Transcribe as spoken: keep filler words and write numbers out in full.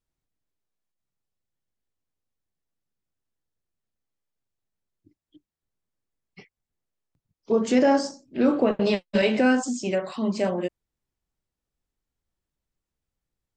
我觉得如果你有一个自己的空间，我觉得